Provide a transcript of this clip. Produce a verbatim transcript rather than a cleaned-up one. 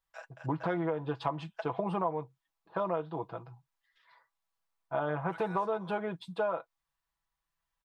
물타기가 이제 잠시 홍수나면 헤어나지도 못한다. 아, 하여튼 너는 저기 진짜